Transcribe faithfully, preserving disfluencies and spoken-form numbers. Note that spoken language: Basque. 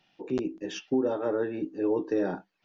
Toki eskuragarri egotea